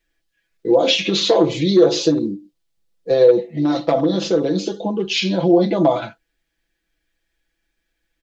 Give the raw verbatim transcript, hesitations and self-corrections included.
Eu acho que eu só vi, assim, é, na tamanha excelência quando tinha Juan Gamarra.